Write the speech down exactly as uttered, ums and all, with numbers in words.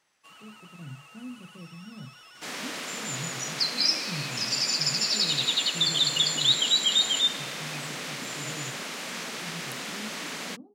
ということが深いんだけれども、